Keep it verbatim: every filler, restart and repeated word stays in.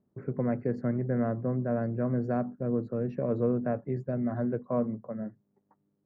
شوخی کمک‌رسانی به مردم در انجام ضبط و گزارش آزار و تبعیض در محل کار می‌کنن.